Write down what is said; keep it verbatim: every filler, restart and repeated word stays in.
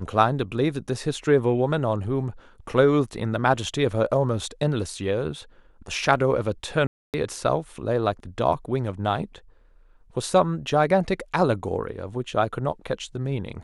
inclined to believe that this history of a woman on whom, clothed in the majesty of her almost endless years, the shadow of eternity itself lay like the dark wing of night, was some gigantic allegory of which I could not catch the meaning.